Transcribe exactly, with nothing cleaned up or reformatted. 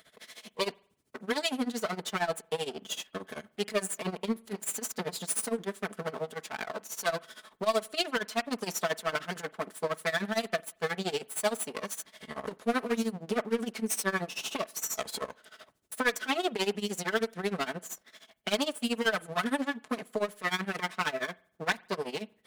It really hinges on the child's age. Okay. Because an infant system is just so different from an older child. So while a fever technically starts around one hundred point four Fahrenheit, that's thirty-eight Celsius, uh-huh. the point where you get really concerned shifts. How so? For a tiny baby, zero to three months, any fever of one hundred point four Fahrenheit or higher, rectally,